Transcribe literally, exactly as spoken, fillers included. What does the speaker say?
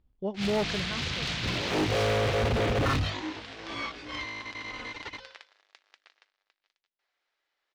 What more can happen?